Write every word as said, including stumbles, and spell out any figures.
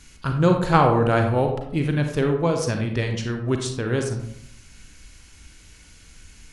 I'm no coward, I hope, even if there was any danger, which there isn't.